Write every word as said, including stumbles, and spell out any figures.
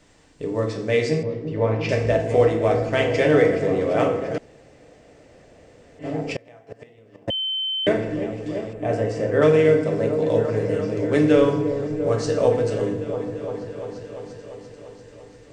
It works amazing. If you want to check that forty watt crank generator video out, check out the video. As I said earlier, the link will open in a little window. Once it opens, it'll